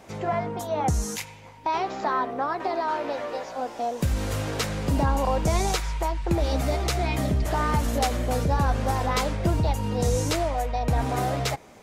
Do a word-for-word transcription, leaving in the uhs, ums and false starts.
twelve p m Pets are not allowed in this hotel. The hotel expects major credit cards and reserves the right to temporarily hold an amount